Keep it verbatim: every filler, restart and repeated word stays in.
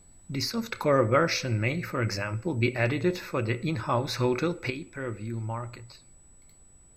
The softcore version may, for example, be edited for the in-house hotel pay-per-view market.